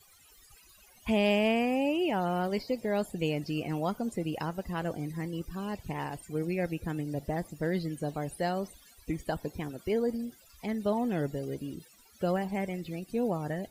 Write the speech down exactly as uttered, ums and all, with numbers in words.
Hey y'all, it's your girl Savangie, and welcome to the Avocado and Honey podcast, where we are becoming the best versions of ourselves through self-accountability and vulnerability. Go ahead and drink your water